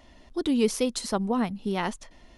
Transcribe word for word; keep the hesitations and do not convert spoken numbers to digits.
"What do you say to some wine?" he asked.